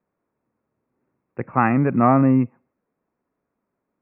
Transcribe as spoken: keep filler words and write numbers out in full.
The claim that not only